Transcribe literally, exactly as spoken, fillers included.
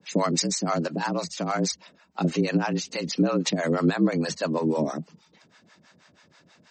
forms are the battle stars of the United States military, remembering the Civil War.